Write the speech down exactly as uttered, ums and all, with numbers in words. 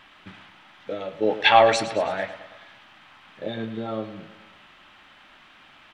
uh, volt power supply. And um,